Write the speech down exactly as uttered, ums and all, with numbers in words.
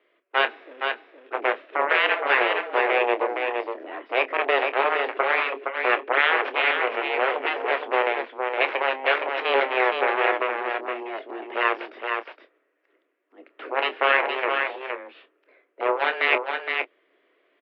twenty-five years. They won that, won that